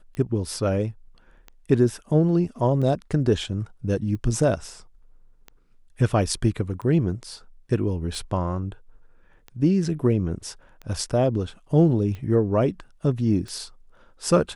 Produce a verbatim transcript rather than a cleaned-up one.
it will say, "It is only on that condition that you possess." If I speak of agreements, it will respond, "These agreements establish only your right of use, such